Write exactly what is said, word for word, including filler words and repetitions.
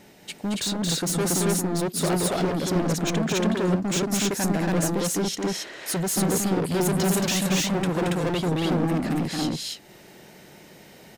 gut, das Ressourcen so zu allokieren, dass man das bestimmte Gruppen schützen kann, dann ist es wichtig zu wissen, wo sind diese verschiedenen Tutorial-Probleme, wie kann ich